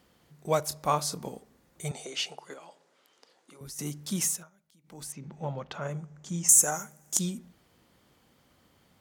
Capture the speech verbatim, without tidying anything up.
What's possible in Haitian Creole? You will say qui ça, qui possible. One more time. Qui ça, qui